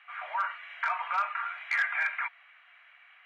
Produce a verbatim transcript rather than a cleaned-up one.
Four, coupled up, air test complete.